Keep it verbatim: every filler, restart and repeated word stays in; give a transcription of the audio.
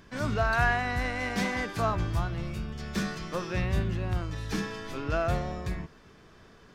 Light for money, for vengeance, for love.